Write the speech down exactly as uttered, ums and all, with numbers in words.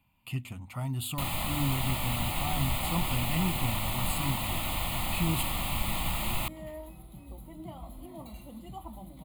kitchen, trying to sort through everything, find something, anything. Let's see. She was.